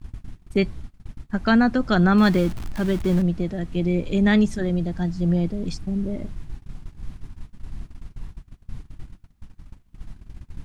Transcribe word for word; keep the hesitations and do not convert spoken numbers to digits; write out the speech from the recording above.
ぜ魚とか生で食べてるの見てただけで、え、何それみたいな感じで見られたりしたんで、